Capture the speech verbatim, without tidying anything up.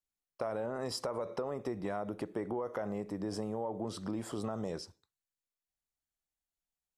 Taran estava tão entediado que pegou a caneta e desenhou alguns glifos na mesa.